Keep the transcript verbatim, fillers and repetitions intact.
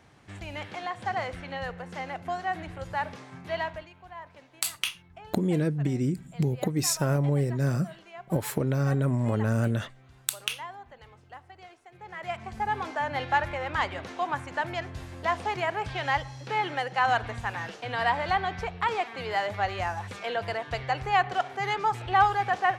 Cine, en la sala de cine de U P C N podrán disfrutar de la película argentina kumi na bbiri bw'okubisa mwena ofunaana mu munaana. Por un lado tenemos la Feria Bicentenaria, que estará montada en el Parque de Mayo, como así también la Feria Regional del Mercado Artesanal. En horas de la noche hay actividades variadas. En lo que respecta al teatro, tenemos la obra teatral